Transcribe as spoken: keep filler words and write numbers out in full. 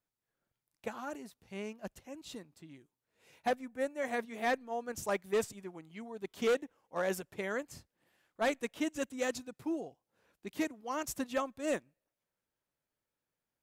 God is paying attention to you. Have you been there? Have you had moments like this, either when you were the kid or as a parent? Right? The kid's at the edge of the pool. The kid wants to jump in.